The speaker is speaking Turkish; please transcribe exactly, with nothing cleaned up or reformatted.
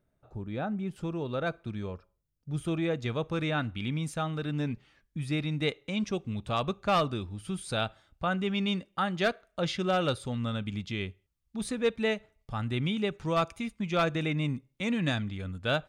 koruyan bir soru olarak duruyor. Bu soruya cevap arayan bilim insanlarının üzerinde en çok mutabık kaldığı husussa pandeminin ancak aşılarla sonlanabileceği. Bu sebeple pandemiyle proaktif mücadelenin en önemli yanı da